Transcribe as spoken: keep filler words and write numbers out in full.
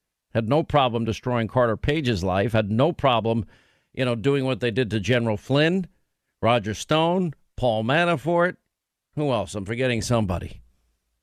had no problem destroying Carter Page's life, had no problem, you know, doing what they did to General Flynn, Roger Stone, Paul Manafort. Who else? I'm forgetting somebody.